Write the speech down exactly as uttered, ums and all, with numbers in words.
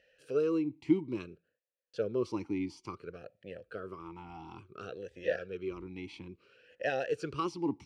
flailing tube men. So most likely he's talking about, you know, Carvana, uh, Lithia, yeah. maybe AutoNation. Uh, it's impossible to